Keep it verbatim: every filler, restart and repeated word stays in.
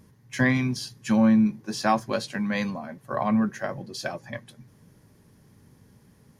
Trains join the South Western Main Line for onward travel to Southampton.